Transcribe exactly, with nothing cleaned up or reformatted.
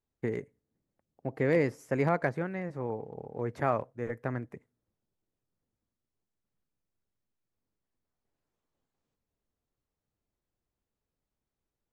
Que, como que ves, ¿salís a vacaciones o, o echado directamente?